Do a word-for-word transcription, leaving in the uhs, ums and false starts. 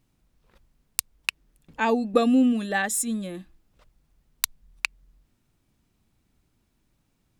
Awu gbemumu le asinye.